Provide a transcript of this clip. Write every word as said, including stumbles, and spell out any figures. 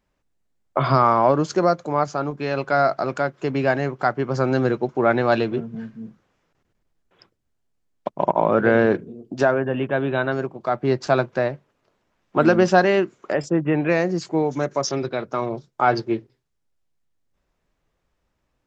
हाँ, और उसके बाद कुमार सानू के, अलका अलका के भी गाने काफी पसंद है मेरे को, पुराने वाले भी। हम्म हम्म हम्म। और बढ़िया बढ़िया। जावेद अली का भी गाना मेरे को काफी अच्छा लगता है। मतलब ये हम्म। सारे ऐसे जिनरे हैं जिसको मैं पसंद करता हूँ आज भी।